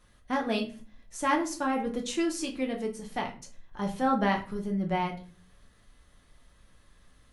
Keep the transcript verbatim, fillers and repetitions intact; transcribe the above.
At length, satisfied with the true secret of its effect, I fell back within the bed.